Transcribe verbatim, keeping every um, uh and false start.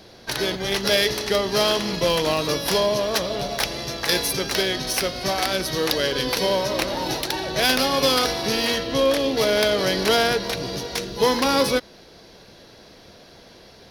Then we make a rumble on the floor. It's the big surprise we're waiting for. And all the people wearing red for miles